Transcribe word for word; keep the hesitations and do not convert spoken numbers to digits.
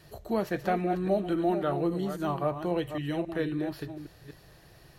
Pourquoi cet amendement demande la remise d'un rapport étudiant pleinement cette